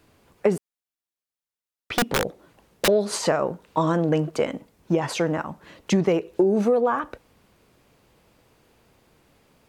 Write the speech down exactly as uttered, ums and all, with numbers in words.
Is people also on LinkedIn? Yes or no? Do they overlap